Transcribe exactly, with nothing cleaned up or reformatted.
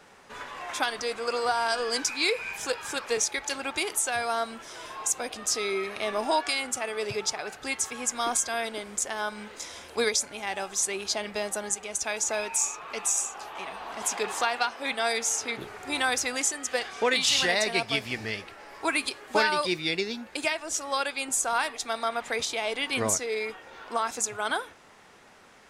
Trying to do the little, uh, little interview, flip, flip the script a little bit. So um, spoken to Emma Hawkins, had a really good chat with Blitz for his milestone, and um, we recently had obviously Shannon Burns on as a guest host. So it's it's you know it's a good flavour. Who knows who who knows who listens? But what did Shagger give you, Meg? What did he, well, what did he give you? Anything? He gave us a lot of insight, which my mum appreciated, into right. life as a runner.